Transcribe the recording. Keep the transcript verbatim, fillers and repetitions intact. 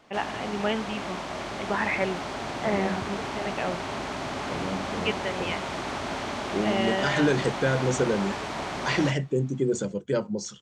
لا، المياه نظيفة، البحر حلو. آه، تمام. هتنبسط هناك قوي تمام تمام جدا يعني. ومن آه، احلى الحتات مثلا، احلى حته انت كده سافرتيها في مصر؟